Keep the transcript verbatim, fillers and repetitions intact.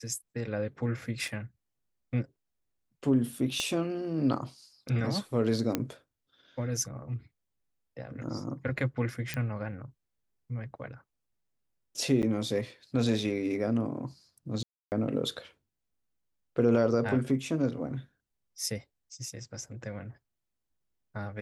este, la de Pulp Fiction. N- Pulp Fiction, no. Es ¿No? Forrest Gump. Por eso, diablos. Ah, Creo que Pulp Fiction no ganó. No me acuerdo. sí, no sé. No sé si ganó, no sé si ganó el Oscar. Pero la verdad, Pulp Ah, Fiction es buena. sí, sí, sí, es bastante buena. A ver.